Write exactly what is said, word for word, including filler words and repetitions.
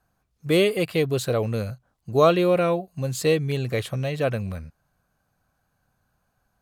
बे एखे बोसोरावनो ग्वालियरआव मोनसे मिल गायसननाय जादोंमोन।